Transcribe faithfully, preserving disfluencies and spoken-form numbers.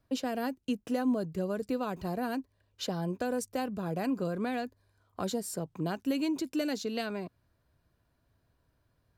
शारांत इतल्या मध्यवर्ती वाठारांत शांत रस्त्यार भाड्यान घर मेळत अशें सपनांत लेगीत चिंतलें नाशिल्लें हावें.